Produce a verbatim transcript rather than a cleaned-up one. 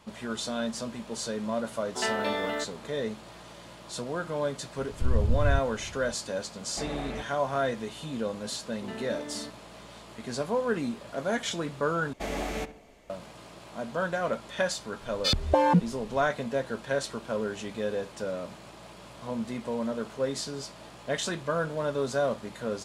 pure sine. Some people say modified sine works okay. So we're going to put it through a one hour stress test and see how high the heat on this thing gets. Because I've already, I've actually burned, uh, I burned out a pest repeller. These little Black and Decker pest repellers you get at uh, Home Depot and other places. I actually burned one of those out because